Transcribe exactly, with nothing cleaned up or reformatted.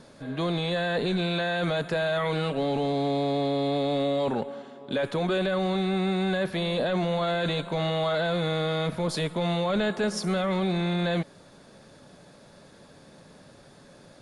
الدنيا إلا متاع الغرور لتبلون في أموالكم وأنفسكم ولتسمعن